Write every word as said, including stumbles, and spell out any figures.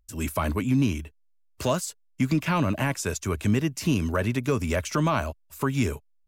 easily find what you need. Plus, you can count on access to a committed team ready to go the extra mile for you.